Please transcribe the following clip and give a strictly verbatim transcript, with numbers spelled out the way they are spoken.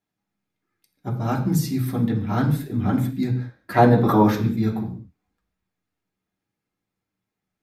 Erwarten Sie von dem Hanf im Hanfbier keine berauschende Wirkung.